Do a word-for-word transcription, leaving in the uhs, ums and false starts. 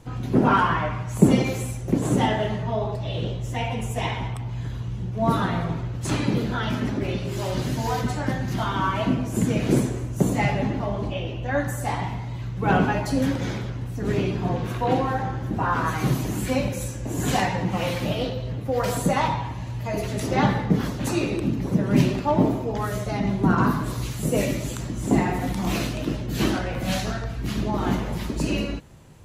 five, six, seven, hold eight. Second set. One, two behind three, hold four, turn five, six, seven, hold eight. Third set. Row by two, three, hold four, five, six, seven, hold eight. Fourth set. Coaster step. Two, three, hold four, then lock. Six, seven, hold eight. Start it over. One, two.